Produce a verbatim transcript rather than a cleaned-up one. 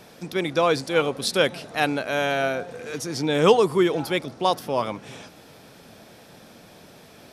twintigduizend euro per stuk. En uh, het is een hele goede ontwikkeld platform.